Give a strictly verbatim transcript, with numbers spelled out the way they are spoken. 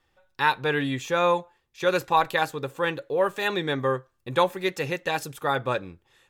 at Better You Show. Share this podcast with a friend or family member, and don't forget to hit that subscribe button.